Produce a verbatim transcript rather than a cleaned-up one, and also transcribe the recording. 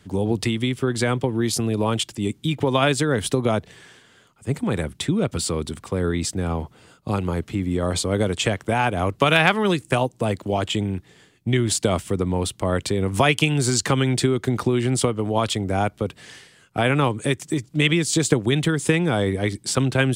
Global T V, for example, recently launched The Equalizer. I've still got, I think I might have two episodes of Clarice now on my P V R, so I got to check that out. But I haven't really felt like watching new stuff for the most part. You know, Vikings is coming to a conclusion, so I've been watching that. But I don't know. It, it, maybe it's just a winter thing. I, I sometimes